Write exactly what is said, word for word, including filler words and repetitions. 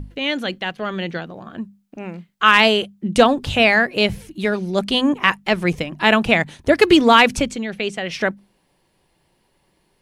fans, like that's where I'm going to draw the line. Mm. I don't care if you're looking at everything. I don't care. There could be live tits in your face at a strip